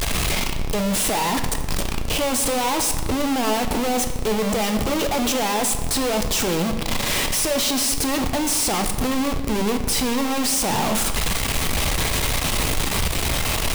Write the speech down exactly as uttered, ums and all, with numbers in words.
In fact, his last remark was evidently addressed to a tree, so she stood and softly repeated to herself,